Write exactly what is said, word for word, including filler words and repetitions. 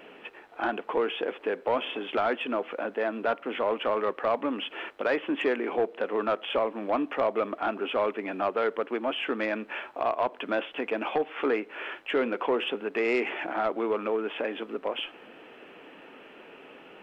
And of course, if the bus is large enough, uh, then that resolves all our problems. But I sincerely hope that we're not solving one problem and resolving another, but we must remain uh, optimistic, and hopefully during the course of the day uh, we will know the size of the bus.